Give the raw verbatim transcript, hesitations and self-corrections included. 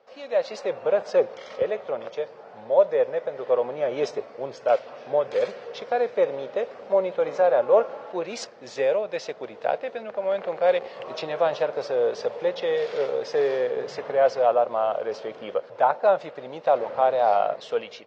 Fie de aceste brățări electronice moderne, pentru că România este un stat modern și care permite monitorizarea lor cu risc zero de securitate, pentru că în momentul în care cineva încearcă să, să plece, se, se creează alarma respectivă. Dacă am fi primit alocarea solicită,